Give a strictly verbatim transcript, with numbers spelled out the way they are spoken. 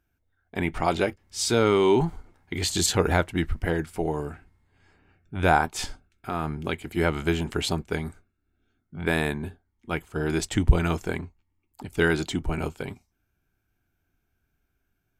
any project. So I guess just sort of have to be prepared for that. Um, like if you have a vision for something, then like for this two point oh thing, if there is a two point oh thing,